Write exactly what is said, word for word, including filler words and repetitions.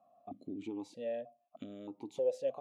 že vlastně to, co vlastně jako